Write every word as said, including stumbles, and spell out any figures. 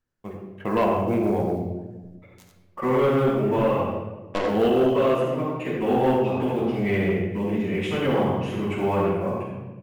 별로 안 궁금하고. 그러면은 뭔가 너가 생각해, 너 봤던 것 중에 너는 이제 액션 영화 주로 좋아하니까